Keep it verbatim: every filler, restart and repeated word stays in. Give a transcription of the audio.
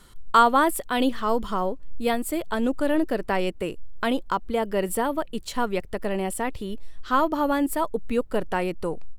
आवाज आणि हावभाव यांचे अनुकरण करता येते आणि आपल्या गरजा व इच्छा व्यक्त करण्यासाठी हावभावांचा उपयोग करता येतो.